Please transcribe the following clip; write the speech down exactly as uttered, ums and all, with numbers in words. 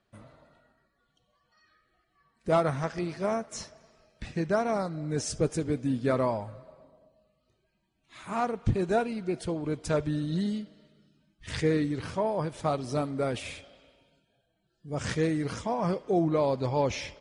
در حقیقت پدرند نسبت به دیگران. هر پدری به طور طبیعی خیرخواه فرزندش و خیرخواه اولادهاش